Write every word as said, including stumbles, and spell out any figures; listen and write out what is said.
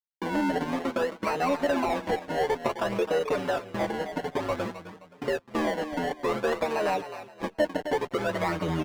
നിർമ്മിതികൾ മനോഹരമായ തെരഞ്ഞെടുത്ത പണ്ടുകൾ കൊണ്ട് നിർമ്മിച്ചിരിക്കുന്നതും നിർദ്ദേശങ്ങളാൽ ചിത്രപ്പെടുത്തുന്നതുമാകുന്നു.